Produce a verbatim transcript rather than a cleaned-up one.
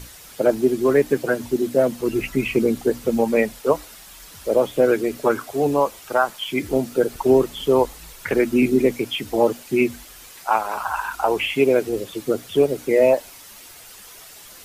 tra virgolette tranquillità un po' difficile in questo momento, però serve che qualcuno tracci un percorso credibile che ci porti a, a uscire da questa situazione che è